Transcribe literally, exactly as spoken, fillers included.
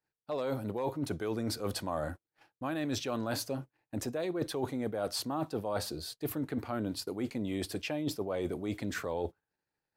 Hello and welcome to Buildings of Tomorrow. My name is John Lester, and today we're talking about smart devices, different components that we can use to change the way that we control